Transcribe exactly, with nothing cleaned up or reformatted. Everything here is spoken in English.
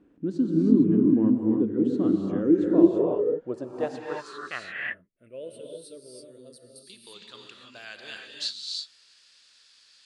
Missus Moon informed me that her son, Jerry's father, was a desperate scam, and also several of her husband's people had come to bad ends.